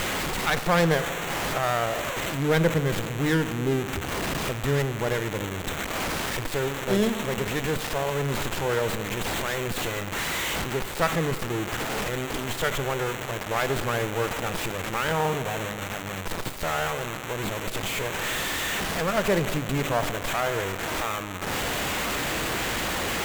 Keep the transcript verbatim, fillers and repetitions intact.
I find that uh, you end up in this weird loop of doing what everybody needs. And so, like, mm-hmm. like if you're just following these tutorials and you're just playing this game, you get stuck in this loop, and you start to wonder, like, why does my work not feel like my own? Why do I not have my own style? And what is all this other shit? And we're not getting too deep off in a tirade. Um,